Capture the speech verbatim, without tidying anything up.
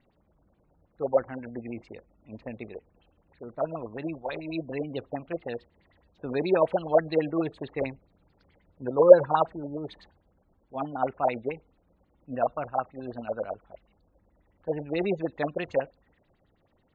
to about one hundred degrees here in centigrade. So, we are talking about a very wide range of temperatures. So, very often what they will do is to say in the lower half you use one alpha I j, in the upper half you use another alpha I j, because it varies with temperature.